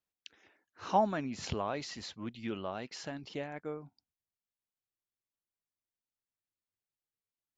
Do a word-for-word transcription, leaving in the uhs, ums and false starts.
How many slices would you like, Santiago?